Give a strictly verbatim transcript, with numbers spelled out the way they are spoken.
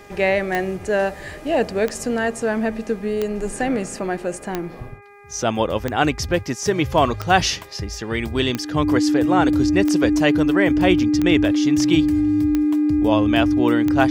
game, and uh, yeah, it works tonight, so I'm happy to be in the semis for my first time. Somewhat of an unexpected semi-final clash sees Serena Williams conqueror Svetlana Kuznetsova take on the rampaging Tamir Bakshinsky, while the mouth-watering clash